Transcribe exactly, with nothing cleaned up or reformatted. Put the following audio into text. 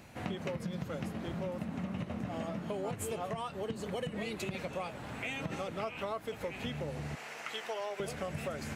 people's interest. People. Uh, but what's the pro? What is? What did it mean to make a product? Not, not profit for people. People always come first.